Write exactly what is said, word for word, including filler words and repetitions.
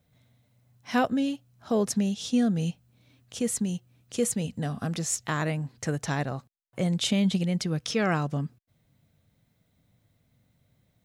Help me, hold me, heal me, kiss me, kiss me. No, I'm just adding to the title and changing it into a Cure album.